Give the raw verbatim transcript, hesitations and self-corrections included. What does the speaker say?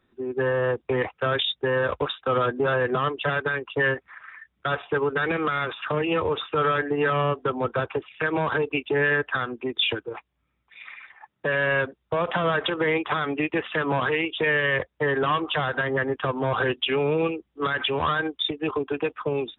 زیر بهداشت استرالیا اعلام کردن که بسته بودن مرزهای استرالیا به مدت سه ماه دیگه تمدید شده. با توجه به این تمدید سه ماهه‌ای که اعلام کردن، یعنی تا ماه جون، مجموعاً چیزی حدود پانزده